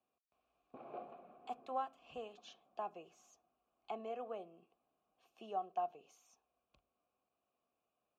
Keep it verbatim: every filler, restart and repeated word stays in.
Edward H Davies, Emyr Wyn, Ffion Davies.